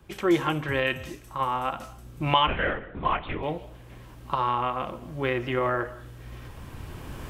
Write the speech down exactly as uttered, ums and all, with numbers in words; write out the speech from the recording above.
three hundred uh, monitor module uh, with your